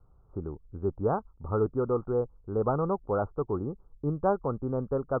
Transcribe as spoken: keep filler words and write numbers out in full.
ছিলো যেতিয়া ভাৰতীয় দলটোৱে লেবাননক পৰাস্ত কৰি ইণ্টাৰকণ্টিনেণ্টেল কাপ